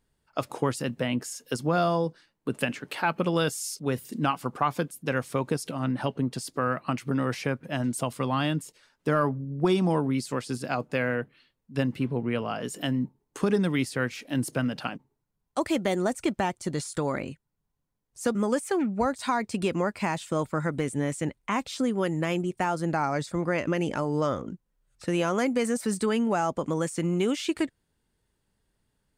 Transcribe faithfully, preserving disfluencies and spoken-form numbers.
of course, at banks as well, with venture capitalists, with not-for-profits that are focused on helping to spur entrepreneurship and self-reliance. There are way more resources out there than people realize. And put in the research and spend the time. Okay, Ben, let's get back to the story. So Melissa worked hard to get more cash flow for her business and actually won ninety thousand dollars from grant money alone. So the online business was doing well, but Melissa knew she could